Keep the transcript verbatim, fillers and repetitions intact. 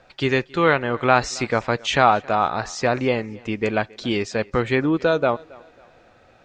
L'architettura neoclassica facciata a salienti della chiesa è preceduta da una